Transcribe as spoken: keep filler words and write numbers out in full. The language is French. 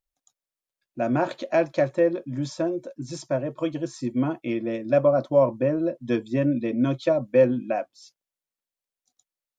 La marque Alcatel-Lucent disparaît progressivement et les laboratoires Bell deviennent les Nokia Bell Labs.